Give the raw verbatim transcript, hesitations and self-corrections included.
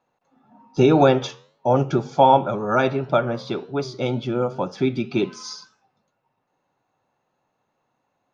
They went on to form a writing partnership which endured for three decades.